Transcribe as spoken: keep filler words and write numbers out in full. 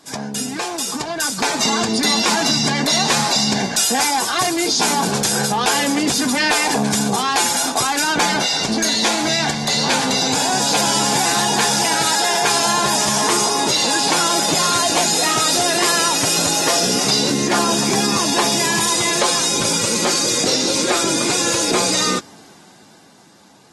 I miss you, I miss you, baby. I, I love you. To see me.